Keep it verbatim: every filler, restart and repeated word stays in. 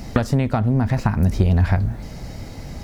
รัชนีกรเพิ่งมาแค่สามนาทีนะครับ